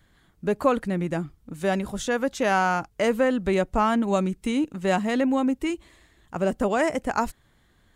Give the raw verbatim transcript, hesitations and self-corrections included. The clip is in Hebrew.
בכל קנה מידה. ואני חושבת שהאבל ביפן הוא אמיתי, וההלם הוא אמיתי, אבל אתה רואה את האף...